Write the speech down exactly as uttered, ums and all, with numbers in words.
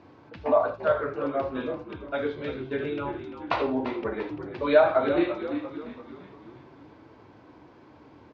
थोड़ा अच्छा कंट्रोल आप ले लो ताकि उसमें जगह ना हो तो वो भी बढ़िया। तो यार अगले